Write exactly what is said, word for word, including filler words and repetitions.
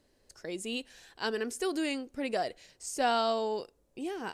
crazy. Um, and I'm still doing pretty good. So yeah,